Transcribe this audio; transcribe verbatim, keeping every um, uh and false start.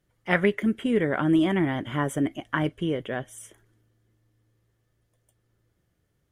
Every computer on the Internet has an I P address.